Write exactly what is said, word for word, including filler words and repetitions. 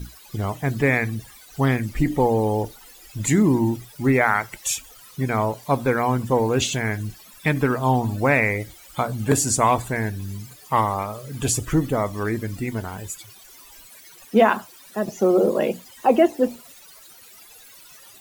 you know, and then when people do react, you know, of their own volition in their own way, uh, this is often uh, disapproved of or even demonized. Yeah, absolutely. I guess the